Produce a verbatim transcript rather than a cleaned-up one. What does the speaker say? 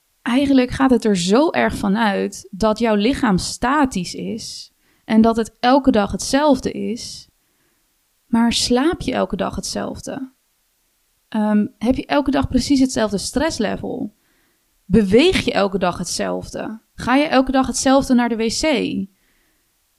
eigenlijk gaat het er zo erg van uit dat jouw lichaam statisch is en dat het elke dag hetzelfde is. Maar slaap je elke dag hetzelfde? Um, heb je elke dag precies hetzelfde stresslevel? Beweeg je elke dag hetzelfde? Ga je elke dag hetzelfde naar de wc?